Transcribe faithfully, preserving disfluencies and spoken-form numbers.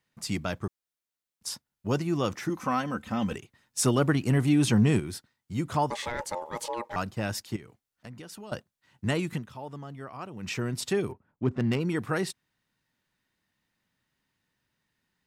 To you by whether you love true crime or comedy, celebrity interviews or news, you call the shots on What's In Your Podcast queue. And guess what? Now you can call them on your auto insurance too with the Name Your Price.